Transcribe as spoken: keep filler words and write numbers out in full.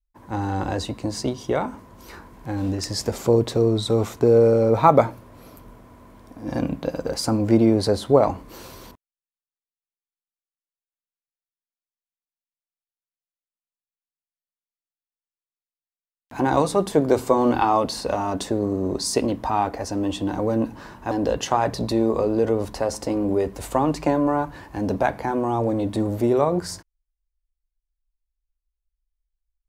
uh, as you can see here. And this is the photos of the harbor, and uh, there's some videos as well. And I also took the phone out uh, to Sydney Park, as I mentioned. I went and uh, tried to do a little of testing with the front camera and the back camera when you do vlogs.